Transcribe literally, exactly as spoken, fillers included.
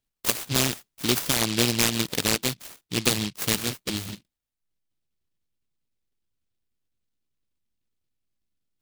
احنا لسه عندنا نوع من الإرادة نقدر نتصرف بيها.